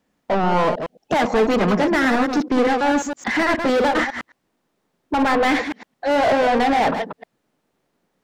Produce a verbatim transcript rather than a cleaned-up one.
โอ้แก่โควิดมันก็นานแล้วกี่ปีแล้วก็ห้าปีแล้วประมาณนะเออเออนั่นแหละ